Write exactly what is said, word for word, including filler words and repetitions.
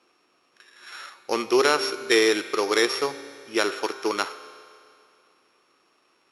Honduras de El Progreso y Alfortuna.